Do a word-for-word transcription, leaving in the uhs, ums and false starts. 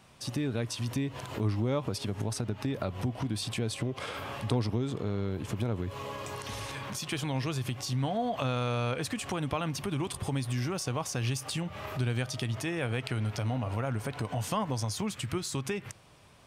de réactivité au joueur parce qu'il va pouvoir s'adapter à beaucoup de situations dangereuses, euh, il faut bien l'avouer. Situation dangereuse effectivement. Euh, est-ce que tu pourrais nous parler un petit peu de l'autre promesse du jeu, à savoir sa gestion de la verticalité avec euh, notamment bah, voilà, le fait qu'enfin dans un Souls tu peux sauter?